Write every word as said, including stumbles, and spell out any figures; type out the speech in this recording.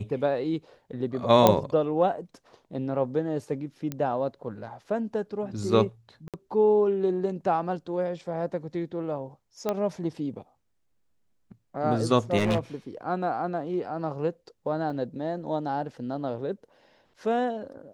تبقى ايه اللي بيبقى اه افضل وقت ان ربنا يستجيب فيه الدعوات كلها. فانت تروح ت- ايه بالظبط. بكل اللي انت عملته وحش في حياتك وتيجي تقول له اهو اتصرف لي فيه بقى. اه بالظبط يعني. اتصرف لي فيه، انا انا ايه انا غلطت وانا ندمان وانا عارف ان انا غلطت. ف